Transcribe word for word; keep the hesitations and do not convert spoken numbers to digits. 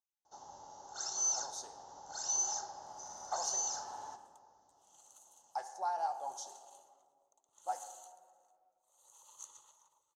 I don't see it. I don't see it. I flat out don't see it. Like,